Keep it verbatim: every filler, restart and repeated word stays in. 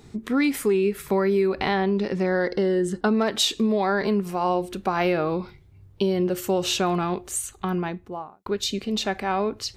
briefly for you, and there is a much more involved bio in the full show notes on my blog, which you can check out